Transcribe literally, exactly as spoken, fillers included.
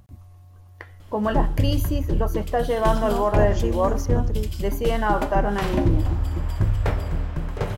Como las crisis los está llevando al borde del divorcio, deciden adoptar una niña.